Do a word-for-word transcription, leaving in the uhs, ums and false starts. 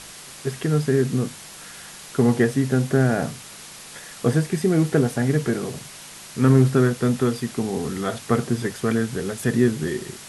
Es que no sé, no, como que así tanta. O sea, es que sí me gusta la sangre, pero no me gusta ver tanto así como las partes sexuales de las series de